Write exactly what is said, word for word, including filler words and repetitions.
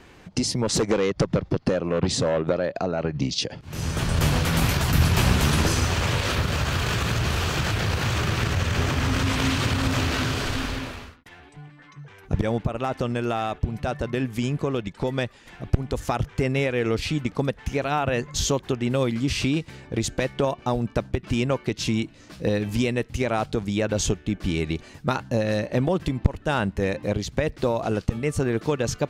segreto per poterlo risolvere alla radice. Abbiamo parlato nella puntata del vincolo di come appunto far tenere lo sci, di come tirare sotto di noi gli sci rispetto a un tappetino che ci eh, viene tirato via da sotto i piedi. Ma eh, è molto importante rispetto alla tendenza delle code a scappare